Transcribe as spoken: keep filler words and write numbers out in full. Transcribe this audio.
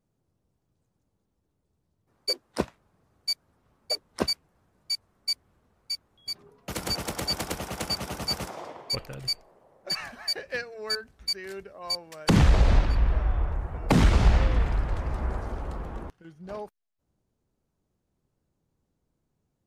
Fuck that. It worked, dude. Oh my god. There's no